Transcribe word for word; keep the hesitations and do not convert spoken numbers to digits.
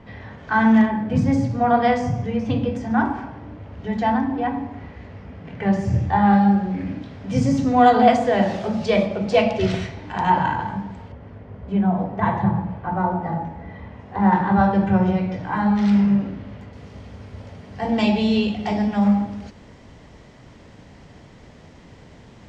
And uh, this is more or less, do you think it's enough? Georgiana, yeah? Because um, this is more or less uh, object, objective, uh, you know, data about that, uh, about the project. Um, and maybe, I don't know,